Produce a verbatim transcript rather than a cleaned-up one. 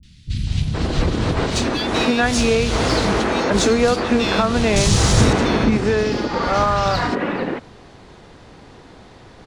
two ninety-eight and three oh two coming in. Diese, uh,